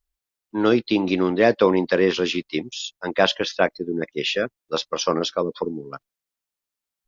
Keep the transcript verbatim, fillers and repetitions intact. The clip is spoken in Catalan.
no hi tinguin un dret o un interès legítims, en cas que es tracti d'una queixa, les persones que la formulen.